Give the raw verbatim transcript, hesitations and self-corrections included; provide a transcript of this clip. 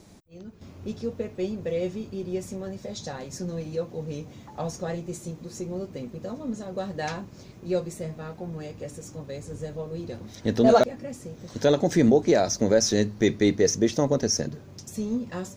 e que o P P em breve iria se manifestar. Isso não iria ocorrer aos quarenta e cinco do segundo tempo. Então vamos aguardar e observar como é que essas conversas evoluirão. Então ela, acrescenta. Então ela confirmou que as conversas entre P P e P S B estão acontecendo? Sim, as,